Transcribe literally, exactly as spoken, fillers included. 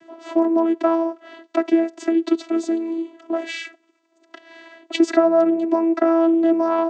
Formalita, tak je celý to tvrzení lež. Česká národní banka nemá